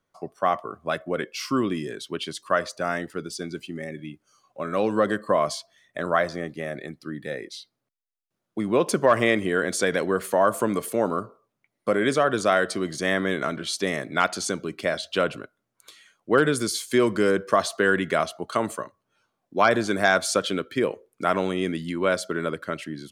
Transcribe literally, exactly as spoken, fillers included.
proper, like what it truly is, which is Christ dying for the sins of humanity on an old rugged cross and rising again in three days. We will tip our hand here and say that we're far from the former, but it is our desire to examine and understand, not to simply cast judgment. Where does this feel-good prosperity gospel come from? Why does it have such an appeal, not only in the U S, but in other countries as